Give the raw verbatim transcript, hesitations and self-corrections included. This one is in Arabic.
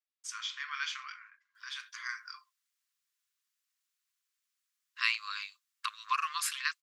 بس عشان هي ملهاش ملهاش اتحاد أوي. ايوه ايوه. طب وبره مصر لازم